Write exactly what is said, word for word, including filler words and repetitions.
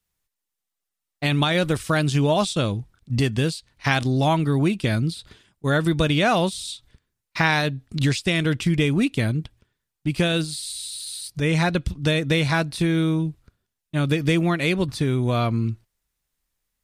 And my other friends who also did this had longer weekends where everybody else had your standard two-day weekend because they had to, they, they had to, you know, they, they weren't able to, um,